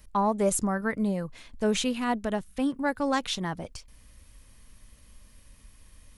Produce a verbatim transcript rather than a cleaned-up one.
All this Margaret knew, though she had but a faint recollection of it.